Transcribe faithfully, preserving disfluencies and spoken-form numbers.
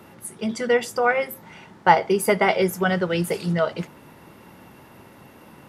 into their stores, but they said that is one of the ways that you know if